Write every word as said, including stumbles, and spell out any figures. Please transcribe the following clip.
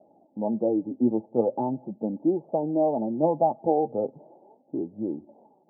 One day the evil spirit answered them, Jesus I know, and I know about Paul, but who is you?